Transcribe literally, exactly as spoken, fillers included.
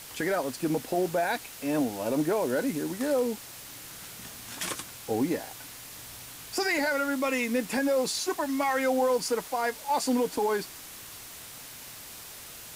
Check it out. Let's give them a pull back and let them go. Ready? Here we go. Oh, yeah. So there you have it, everybody. Nintendo Super Mario World set of five awesome little toys.